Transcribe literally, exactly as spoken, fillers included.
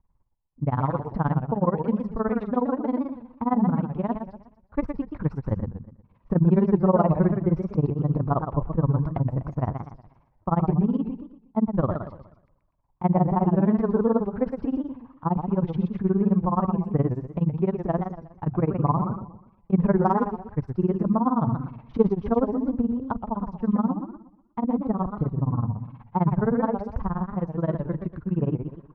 Now it's time for Inspirational Women and my guest, Christy Crispin. Some years ago I heard this statement about fulfillment and success. Find a need and fill it. And as I learned a little of Christy, I feel she truly embodies this and gives us a great model. In her life, Christy is a mom. She has chosen to be a foster mom, an adopted mom, and her life's path has led her to create